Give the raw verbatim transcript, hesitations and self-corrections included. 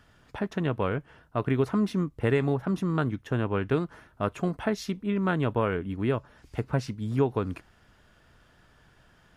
팔천여 벌, 어, 그리고 삼십, 베레모 삼십만 육천여 벌 등 어, 총 팔십일만여 벌이고요. 백팔십이억 원